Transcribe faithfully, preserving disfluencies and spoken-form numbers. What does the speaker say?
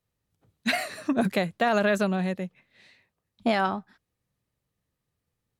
Okei, okay, täällä resonoi heti. Joo.